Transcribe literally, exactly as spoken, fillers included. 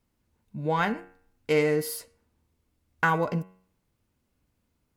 One is our